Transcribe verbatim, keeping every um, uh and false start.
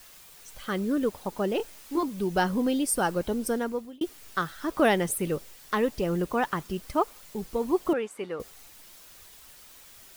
স্থানীয় লোকসকলে মোক দুবাহু মেলি স্বাগতম জনাব বুলি আশা কৰা নাছিলোঁ আৰু তেওঁলোকৰ আতিথ্য উপভোগ কৰিছিলোঁ।